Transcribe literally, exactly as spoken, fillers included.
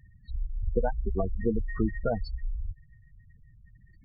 It acted like bulletproof vest.